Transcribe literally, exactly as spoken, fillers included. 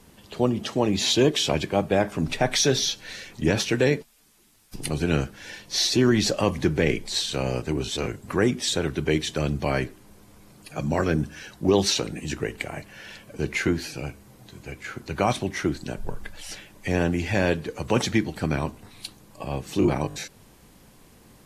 twenty twenty-six. I just got back from Texas yesterday. I was in a series of debates. Uh, there was a great set of debates done by uh, Marlon Wilson. He's a great guy. The Truth, uh, the, the Gospel Truth Network. And he had a bunch of people come out, uh, flew out.